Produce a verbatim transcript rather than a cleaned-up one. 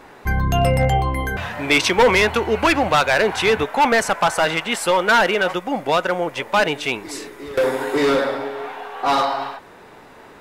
Neste momento, o Boi Bumbá Garantido começa a passagem de som na Arena do Bumbódromo de Parintins.